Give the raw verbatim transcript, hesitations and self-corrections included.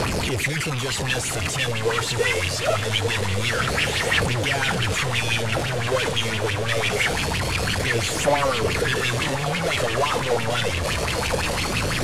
if you can just miss the ten worst days of any given year, the gap between what you would make is far, we make a lot more money